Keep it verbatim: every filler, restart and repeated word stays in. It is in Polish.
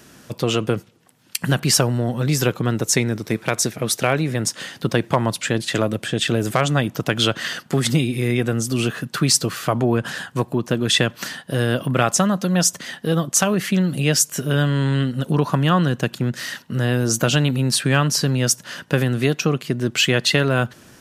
o to, żeby napisał mu list rekomendacyjny do tej pracy w Australii, więc tutaj pomoc przyjaciela do przyjaciela jest ważna i to także później jeden z dużych twistów fabuły wokół tego się obraca. Natomiast no, cały film jest um, uruchomiony takim zdarzeniem inicjującym. Jest pewien wieczór, kiedy przyjaciele